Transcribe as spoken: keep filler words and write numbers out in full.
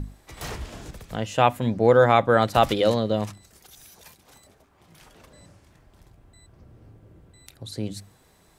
Nice shot from Border Hopper on top of yellow, though. We'll see. Just